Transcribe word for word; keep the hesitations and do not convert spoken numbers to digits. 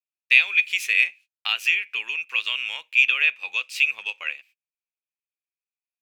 তেওঁ লিখিছে, আজিৰ তৰুণ প্ৰজন্ম কিদৰে ভগত সিং হ'ব পাৰে।